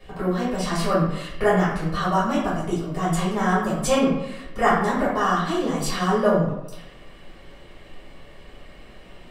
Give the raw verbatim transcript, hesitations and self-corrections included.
รู้ให้ประชาชนตระหนักถึงภาวะไม่ปกติของการใช้น้ำอย่างเช่นปรับน้ำประปาให้ไหลช้าลง